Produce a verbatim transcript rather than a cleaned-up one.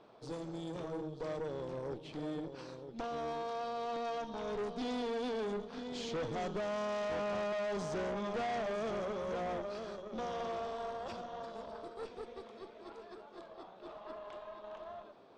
زمین برا کی ما مردیم شهدا زنده ما